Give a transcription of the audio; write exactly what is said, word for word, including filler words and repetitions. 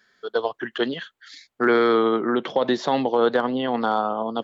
d'avoir pu le tenir. Le, le trois décembre dernier, on a, on a